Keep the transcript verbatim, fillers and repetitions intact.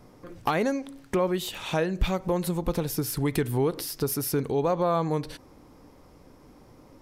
einen, glaube ich, Hallenpark bei uns in Wuppertal, das ist Wicked Woods. Das ist in Oberbarm und